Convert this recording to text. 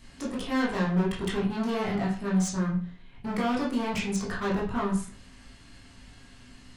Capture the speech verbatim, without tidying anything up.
that the caravan moved between India and Afghanistan and guarded the entrance to Khyber Pass.